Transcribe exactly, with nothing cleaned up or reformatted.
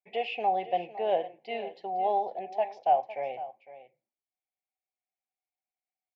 traditionally been good due to wool and textile trade.